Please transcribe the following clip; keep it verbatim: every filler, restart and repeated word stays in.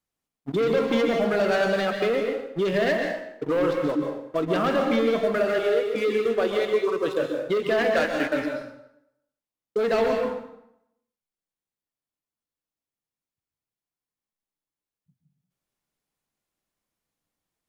ये जो पीए का फॉर्मूला लगाया मैंने यहाँ पे, ये है रोल्स लॉ, और यहाँ जो पीए का फॉर्मूला लगाया ये पीए into by A into pressure, ये क्या है डायरेक्ट। कोई डाउट?